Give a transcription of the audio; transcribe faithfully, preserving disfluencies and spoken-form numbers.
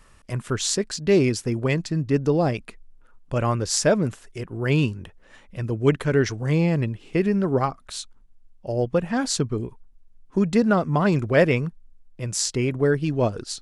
And for six days they went and did the like. But on the seventh it rained, and the woodcutters ran and hid in the rocks, all but Hassebu, who did not mind wetting, and stayed where he was.